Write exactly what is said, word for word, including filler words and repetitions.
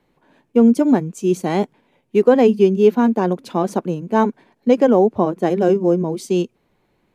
用中文字寫。如果你願意返大陸坐十年監，你嘅老婆仔女會冇事。